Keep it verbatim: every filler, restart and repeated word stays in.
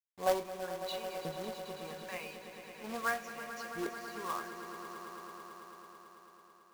Lady continued to be a maid in a residence with Suan.